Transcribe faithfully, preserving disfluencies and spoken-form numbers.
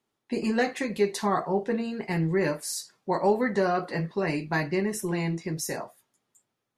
The electric guitar opening and riffs were overdubbed and played by Dennis Linde himself.